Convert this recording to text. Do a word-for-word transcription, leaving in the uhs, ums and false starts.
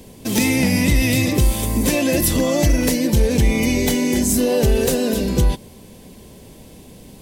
دي دلت حری بریزه